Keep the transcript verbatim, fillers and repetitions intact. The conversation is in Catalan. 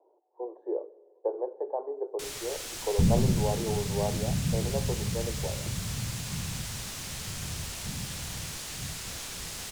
Funció: permet fer canvis de posició i col·locar l'usuari o usuària en una posició adequada.